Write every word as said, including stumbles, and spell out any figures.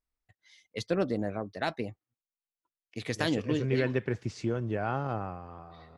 Esto no tiene Rauterapia. Es que está años luz. Es un nivel de precisión ya...